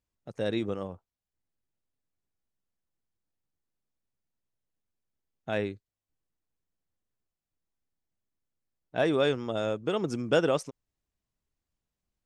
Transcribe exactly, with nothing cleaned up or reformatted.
آه، تقريبا اه. ايوه ايوه ايوه، ما- بيراميدز من بدري اصلا.